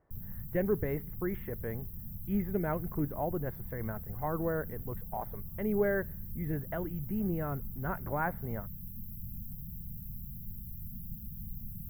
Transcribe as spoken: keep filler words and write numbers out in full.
Denver-based, free shipping, easy to mount, includes all the necessary mounting hardware. It looks awesome anywhere. Uses L E D neon, not glass neon.